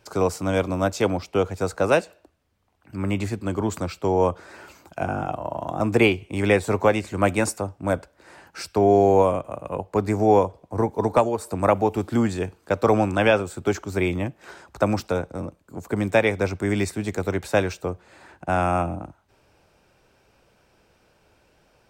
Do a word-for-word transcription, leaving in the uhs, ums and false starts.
сказался, наверное, на тему, что я хотел сказать. Мне действительно грустно, что Андрей является руководителем агентства МЭД, что под его ру- руководством работают люди, которым он навязывает свою точку зрения, потому что в комментариях даже появились люди, которые писали, что э,